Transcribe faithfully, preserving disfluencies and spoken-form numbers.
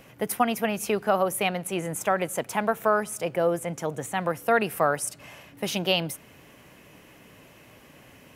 The twenty twenty-two coho salmon season started September first. It goes until December thirty-first. Fish and Game